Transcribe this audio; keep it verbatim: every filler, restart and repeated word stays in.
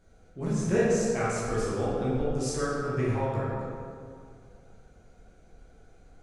"What is this?" asked Percival, and pulled the skirt of the halberd.